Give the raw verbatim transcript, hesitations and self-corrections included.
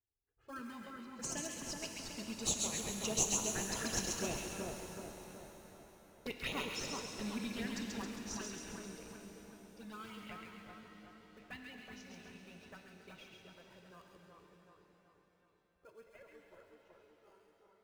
For a moment, the sentence can be described in just that fantastic way. It passed, and he began to talk silently, denying everything, defending his name against accusations that had not been wrong. But with every word,